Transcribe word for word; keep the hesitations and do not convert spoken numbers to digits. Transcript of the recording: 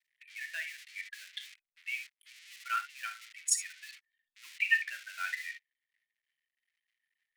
இரண்டாயிரத்தி எட்டு அன்று தேவ் இந்திய பிராந்திய இராணுவத்தில் சேர்ந்து லூட்டினன்ட் கர்னலாக